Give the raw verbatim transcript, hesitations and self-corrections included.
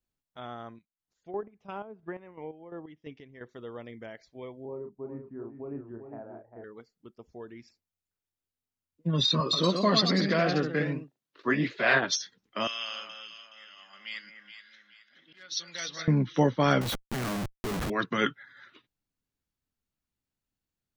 Um, forty times, Brandon. What are we thinking here for the running backs? What what what is your what is your head at here with with the forties? You know, so so, so far some of these guys have been pretty fast. Uh, you know, I mean, you have some guys running four fives, you know, fourth, but